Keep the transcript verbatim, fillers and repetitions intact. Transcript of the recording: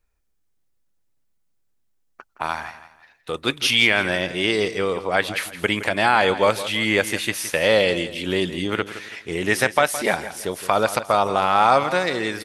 Ai, todo dia, né? E eu, a gente brinca, né? Ah, eu gosto de assistir série, de ler livro. Eles é passear. Se eu falo essa palavra, eles